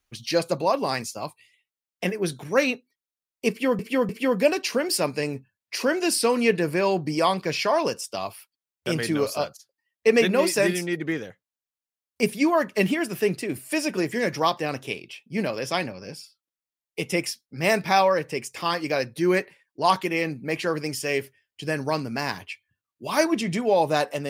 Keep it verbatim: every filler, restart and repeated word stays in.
was just the bloodline stuff. And it was great. If you're, if you're, if you're going to trim something, trim the Sonya Deville, Bianca, Charlotte stuff that into made no a, sense. It made didn't no need, sense. Didn't need to be there. If you are, and here's the thing too, physically, if you're going to drop down a cage, you know this, I know this. It takes manpower. It takes time. You got to do it, lock it in, make sure everything's safe to then run the match. Why would you do all that and then